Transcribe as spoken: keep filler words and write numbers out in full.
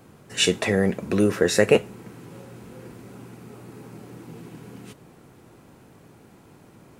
It should turn blue for a second.